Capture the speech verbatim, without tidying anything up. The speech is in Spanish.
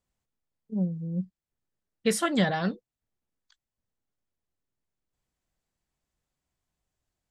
Mm. ¿Qué soñarán?